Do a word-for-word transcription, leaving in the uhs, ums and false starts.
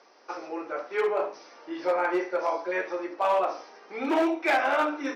Muro da Silva e jornalista Valcleto de Paula, nunca antes